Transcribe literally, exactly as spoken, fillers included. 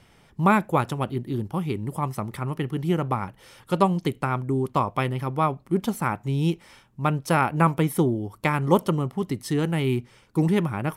มากกว่าจังหวัดอื่นๆเพราะเห็นความสำคัญว่าเป็นพื้นที่ระบาดก็ต้องติดตามดูต่อไปนะครับว่ายุทธศาสตร์นี้มันจะนำไปสู่การลดจำนวนผู้ติดเชื้อในกรุงเทพมหาน